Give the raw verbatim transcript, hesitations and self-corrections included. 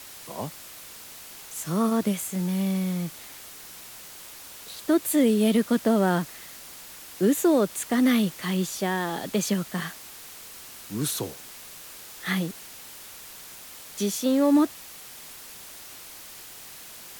か？そうですね。一つ言えることは、嘘をつかない会社でしょうか。嘘？はい。自信を持って